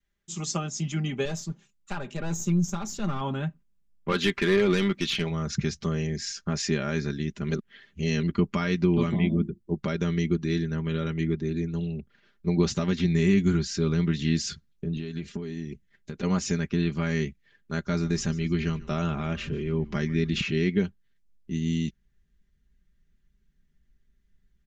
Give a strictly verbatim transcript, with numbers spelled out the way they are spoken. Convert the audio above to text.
construção assim, de universo, cara, que era sensacional, né? Pode crer, eu lembro que tinha umas questões raciais ali também. Eu lembro que o pai do Total. amigo, o pai do amigo dele, né, o melhor amigo dele, não, não gostava de negros, eu lembro disso. Um dia ele foi, tem até uma cena que ele vai na casa desse amigo jantar, acha, e o pai dele chega e